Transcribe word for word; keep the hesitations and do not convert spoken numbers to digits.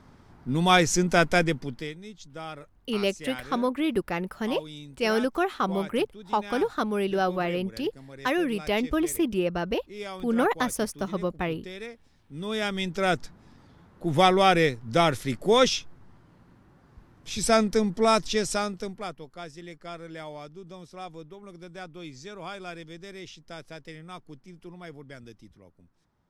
Electric সামগ্ৰীৰ দোকানখনে তেওঁলোকৰ সামগ্ৰীত সকলো সামৰি লোৱা ৱাৰেণ্টি আৰু ৰিটাৰ্ণ পলিচি দিয়ে বাবে পুনৰ আশ্বস্ত হ'ব পাৰি। Și s-a întâmplat ce s-a întâmplat. Ocaziile care le-au adus, dăm slavă Domnului că dădea doi zero, hai la revedere și s-a terminat cu titlul, nu mai vorbeam de titlu acum.